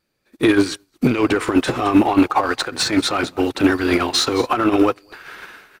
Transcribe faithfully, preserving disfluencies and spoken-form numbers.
is no different um, on the car. It's got the same size bolt and everything else. So I don't know what